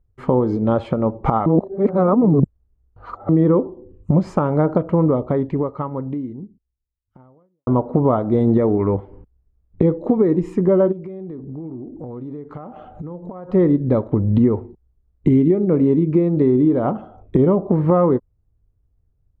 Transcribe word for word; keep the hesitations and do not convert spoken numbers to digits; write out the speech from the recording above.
Falls National Park. Kamiro musanga akatundu akayitibwa Kamodini amakubo ag'enjawulo. Ekkubo erisigala ligenda eggulu olireka n'okwata eridda ku ddyo. Eryo nno lye ligenda erira era okuva awo